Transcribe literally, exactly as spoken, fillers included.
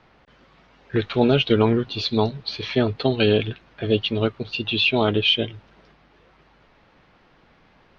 Le tournage de l'engloutissement s'est fait en temps réel avec une reconstitution à l'échelle.